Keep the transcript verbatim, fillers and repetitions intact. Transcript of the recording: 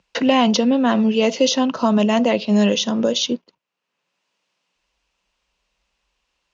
طول انجام ماموریتشان کاملا در کنارشان باشید.